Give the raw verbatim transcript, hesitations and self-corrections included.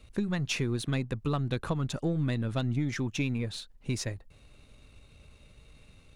Fu Manchu has made the blunder common to all men of unusual genius, he said.